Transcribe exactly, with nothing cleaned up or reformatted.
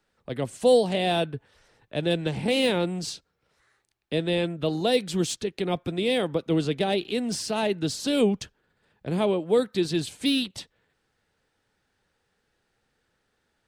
like a full head, and then the hands, and then the legs were sticking up in the air, but there was a guy inside the suit, and how it worked is his feet